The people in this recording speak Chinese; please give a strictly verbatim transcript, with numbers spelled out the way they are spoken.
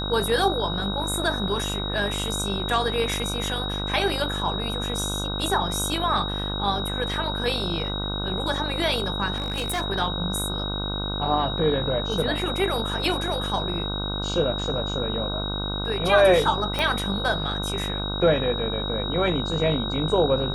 我觉得我们公司的很多实呃实习招的这些实习生，还有一个考虑就是希比较希望，呃，就是他们可以，呃，如果他们愿意的话，他们可以再回到公司。啊，对对对，我觉得是有这种考，也有这种考虑。是的，是的，是的，有的。对，这样就少了培养成本嘛，其实。对对对对对，因为你之前已经做过这